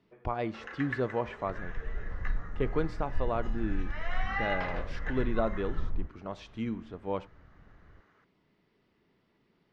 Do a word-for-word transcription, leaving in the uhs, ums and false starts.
pais, tios, avós fazem. Que é quando se está a falar de, da escolaridade deles, tipo os nossos tios, avós,